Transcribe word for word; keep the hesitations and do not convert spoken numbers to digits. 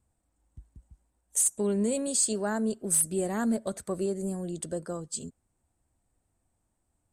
Wspólnymi siłami uzbieramy odpowiednią liczbę godzin.